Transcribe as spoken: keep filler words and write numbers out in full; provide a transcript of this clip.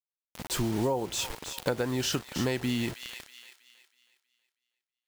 to road, and then you should maybe